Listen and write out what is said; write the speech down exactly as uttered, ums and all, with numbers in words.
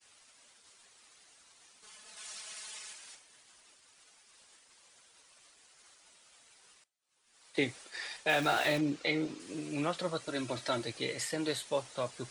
Sì, eh, ma è, è un un altro fattore importante che essendo esposto a più